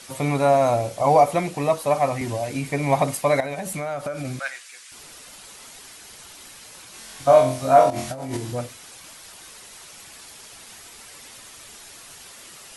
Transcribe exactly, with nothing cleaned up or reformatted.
الفيلم ده هو افلامه كلها بصراحه رهيبه، اي فيلم واحد اتفرج عليه بحس ان انا فاهم منبهر كده. اه قوي قوي والله.